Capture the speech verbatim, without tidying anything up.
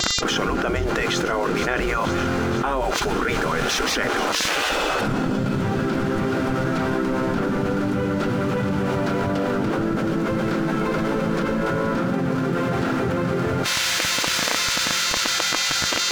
absolutamente extraordinario ha ocurrido en su seno.